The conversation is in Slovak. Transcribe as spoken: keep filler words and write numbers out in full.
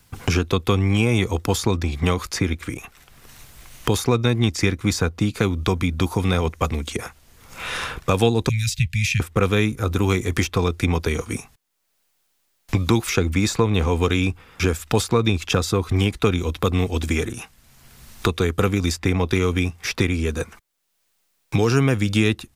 že toto nie je o posledných dňoch cirkvi. Posledné dni cirkvi sa týkajú doby duchovného odpadnutia. Pavol o tom jasne píše v prvej a druhej epištole Timotejovi. Duch však výslovne hovorí, že v posledných časoch niektorí odpadnú od viery. Toto je prvý list Timotejovi štyri jeden. Môžeme vidieť,